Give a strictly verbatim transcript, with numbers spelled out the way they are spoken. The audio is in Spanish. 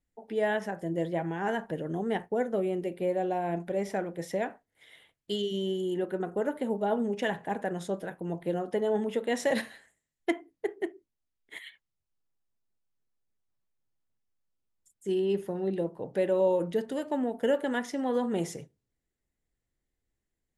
copias, atender llamadas, pero no me acuerdo bien de qué era la empresa, lo que sea. Y lo que me acuerdo es que jugábamos mucho a las cartas nosotras, como que no teníamos mucho que hacer. Sí, fue muy loco, pero yo estuve como creo que máximo dos meses.